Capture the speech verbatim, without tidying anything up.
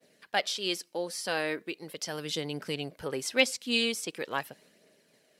But she has also written for television, including Police Rescue, Secret Life of